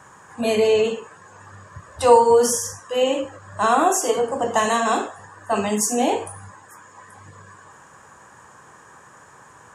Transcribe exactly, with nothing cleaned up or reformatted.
मेरे टोज पे, हाँ सेवक को बताना हाँ कमेंट्स में।